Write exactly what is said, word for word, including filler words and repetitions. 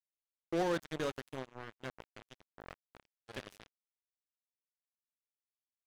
Or it's going to be like a killer word.